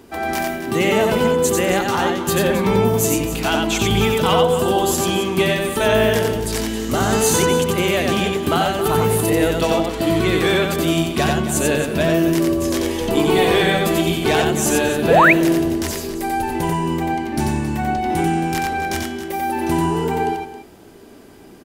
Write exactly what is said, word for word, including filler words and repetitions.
Der Wind, der alte Musikant, spielt auf, wo's ihm gefällt. Mal singt er hier, mal pfeift er dort, ihm gehört die ganze Welt. Ihm gehört die ganze Welt.